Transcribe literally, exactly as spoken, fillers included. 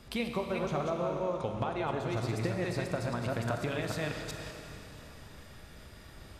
Aquí en COPE hemos hablado con varios de sus asistentes a estas manifestaciones.